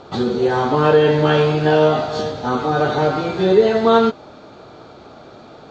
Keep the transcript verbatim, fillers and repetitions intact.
যদি আমারে মাইনা আমার হাবিবের মান